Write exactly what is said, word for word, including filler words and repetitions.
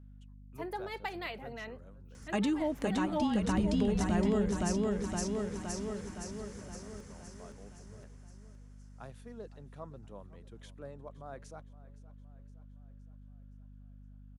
ฉันจะไม่ไปไหนทางนั้น I do hope that I do that I do thy word thy word thy word thy word thy word thy word I feel it incumbent on me to explain what my exact